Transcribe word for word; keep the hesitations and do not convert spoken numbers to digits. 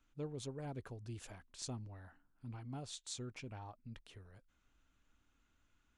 There was a radical defect somewhere, and I must search it out and cure it.